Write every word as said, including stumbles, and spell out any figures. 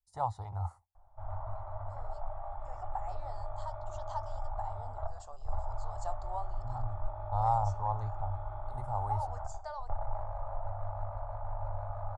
叫谁呢？有一有一个白人，他就是他跟一个白人女歌手也有合作，叫多丽帕。啊，多丽帕，丽帕我也喜欢。哦，我记得了，我。